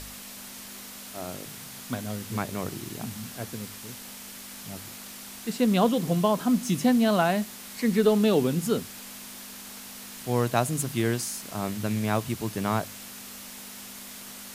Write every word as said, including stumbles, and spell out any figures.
呃 minority minority 一样 ethnic。这些苗族同胞，他们几千年来甚至都没有文字。For thousands of years, um, the Miao people did not